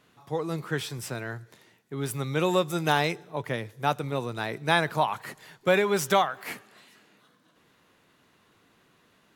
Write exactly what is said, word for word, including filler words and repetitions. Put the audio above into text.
Portland Christian Center. It was in the middle of the night. Okay, not the middle of the night, nine o'clock, but it was dark.